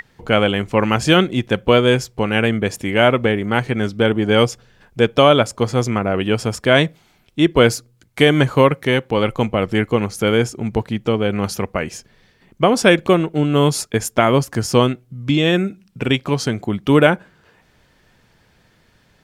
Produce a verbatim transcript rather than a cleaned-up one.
de la información y te puedes poner a investigar, ver imágenes, ver videos de todas las cosas maravillosas que hay. Y pues, qué mejor que poder compartir con ustedes un poquito de nuestro país. Vamos a ir con unos estados que son bien ricos en cultura.